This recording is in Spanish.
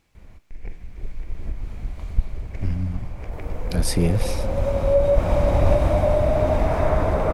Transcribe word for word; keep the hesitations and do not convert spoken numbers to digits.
Mm, así es.